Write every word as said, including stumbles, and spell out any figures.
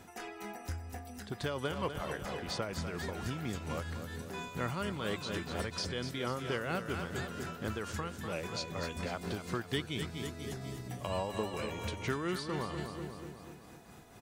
To tell them apart, besides their bohemian look, their hind legs do not extend beyond their abdomen, and their front legs are adapted for digging, all the way to Jerusalem.